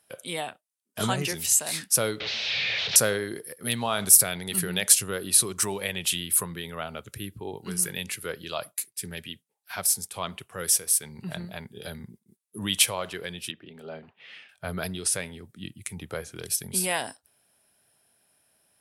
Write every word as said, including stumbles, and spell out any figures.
Yeah, one hundred percent. So, so in my understanding, if mm-hmm. you're an extrovert, you sort of draw energy from being around other people. Whereas mm-hmm. an introvert, you like to maybe have some time to process and mm-hmm. and, and um, recharge your energy being alone. Um, and you're saying you you can do both of those things. Yeah.